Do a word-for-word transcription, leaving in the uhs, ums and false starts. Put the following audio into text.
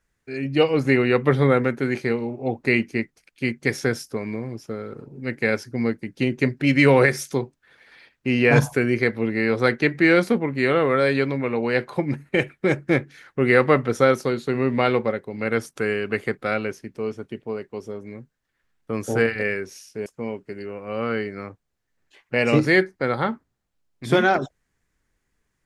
Eh, Yo os digo, yo personalmente dije, "O- ok, ¿qué, qué, qué es esto, no? O sea, me quedé así como de que, ¿quién, quién pidió esto? Y ya este dije, porque, o sea, ¿quién pidió esto? Porque yo la verdad yo no me lo voy a comer. Porque yo para empezar soy, soy muy malo para comer este vegetales y todo ese tipo de cosas, ¿no? Ok. Entonces, es como que digo, ay, no. Pero sí, Sí, pero ajá. Ujú. suena.